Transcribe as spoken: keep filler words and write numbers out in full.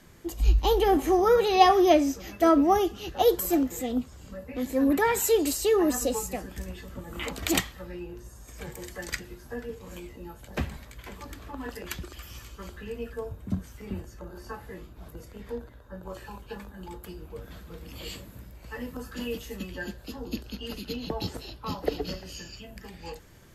Angel polluted areas, the boy ate something. And we don't see the sewer system. From clinical experience, from the suffering of these people and what helped them and what didn't work for these people. And it was clear to me that food is the most powerful medicine in the world.